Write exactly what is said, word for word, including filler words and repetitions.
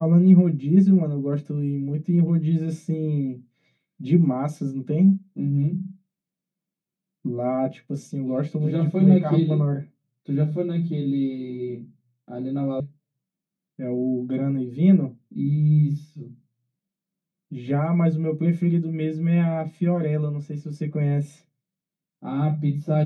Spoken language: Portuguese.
Falando em rodízio, mano, eu gosto de ir muito em rodízio assim de massas, não tem? Uhum. Lá, tipo assim, eu gosto Tu muito já de foi comer naquele, carbonara. tu já foi naquele ali na La... É o grano e vino. Isso. Já, mas o meu preferido mesmo é a Fiorella, não sei se você conhece. Ah, pizza